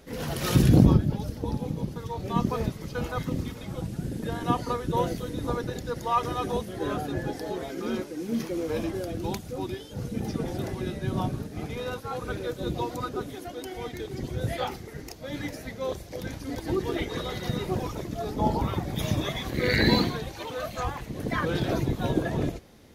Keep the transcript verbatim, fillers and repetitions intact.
Napad iskušeni neprotivnikom i da ne napravi dostojni zavedenite blaga na Gospoda se pregovori. Veliki Gospodi, i čuli se tvoje djela, i nijedan zbor neke te dovolen da ispred tvojite čudesa. Velik si Gospodi, čuli se tvoje djela, i nijedan zbor neke te dovolen da ispred tvojite čudesa. Velik si Gospodi.